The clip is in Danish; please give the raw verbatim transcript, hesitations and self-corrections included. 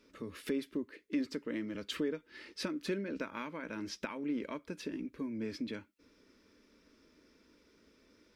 på Facebook, Instagram eller Twitter, samt tilmeld dig Arbejderens daglige opdatering på Messenger.